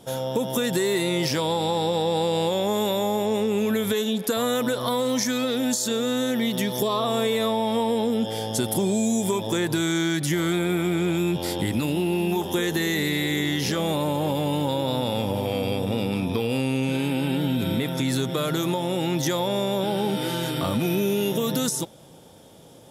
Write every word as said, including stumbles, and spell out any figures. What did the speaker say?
auprès des gens. Le véritable enjeu, celui du croyant, se trouve auprès de Dieu et non auprès des gens. Non, ne méprise pas le mendiant, amoureux de son